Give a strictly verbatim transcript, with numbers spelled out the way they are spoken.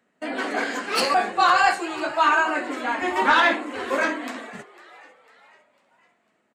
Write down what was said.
पहाड़ा सुनिए, पहाड़ा ना